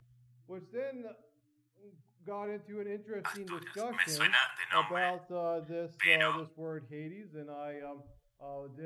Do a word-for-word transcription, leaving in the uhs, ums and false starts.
Which then got into an interesting discussion about uh, this uh, this word Hades, and I um uh, did